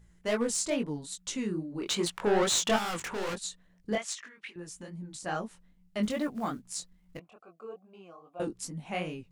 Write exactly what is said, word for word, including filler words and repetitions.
There were stables, too, which his poor starved horse, less scrupulous than himself, entered at once, and took a good meal of oats and hay.